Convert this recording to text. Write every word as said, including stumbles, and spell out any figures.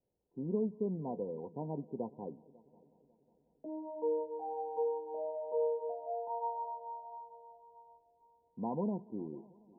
黄色い線までお下がりください。まもなく